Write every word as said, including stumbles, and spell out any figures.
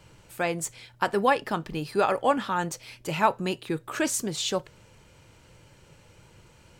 friends at the White Company who are on hand to help make your Christmas shopping